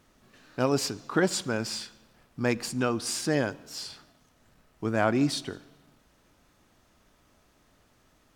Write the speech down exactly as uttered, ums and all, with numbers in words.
Now listen, Christmas makes no sense without Easter.